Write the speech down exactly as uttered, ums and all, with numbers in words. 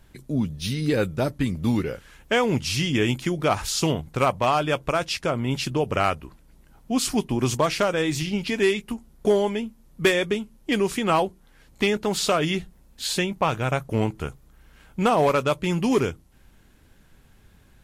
O Dia da Pendura. É um dia em que o garçom trabalha praticamente dobrado. Os futuros bacharéis em direito comem, bebem e, no final, tentam sair sem pagar a conta. Na hora da pendura,